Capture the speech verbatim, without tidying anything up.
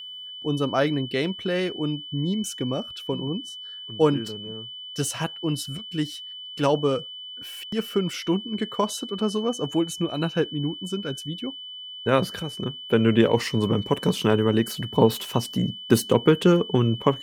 unserem eigenen Gameplay und Memes gemacht von uns. Und, und Bildern, ja. Das hat uns wirklich, ich glaube, vier, fünf Stunden gekostet oder sowas, obwohl es nur anderthalb Minuten sind als Video. Ja, ist krass, ne? Wenn du dir auch schon so beim Podcast schneiden überlegst, du brauchst fast die, das Doppelte und Podcast